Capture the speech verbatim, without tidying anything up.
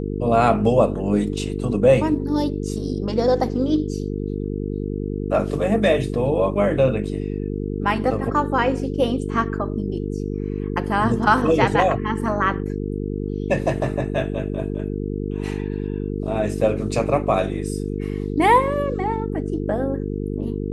Olá, boa noite, tudo Boa bem? noite. Melhorou da rinite? Tá, tomei remédio, tô aguardando aqui. Mas ainda Tô tá com a com voz de quem está com rinite. Aquela voz já da já? anasalada. Ah, espero que não te atrapalhe isso. Não, não, tá de boa.